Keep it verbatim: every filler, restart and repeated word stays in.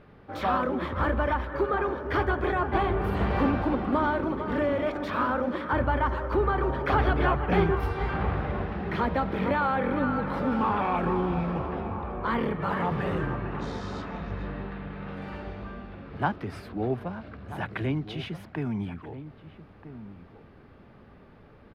Charum, arbara, kumarum, kadabra, bent. Kum, kum, marum, rere, charum, arbara, kumarum, kadabra, bent. Kadabrarum, kumarum, arbara, bent. Na te słowa zaklęcie się spełniło.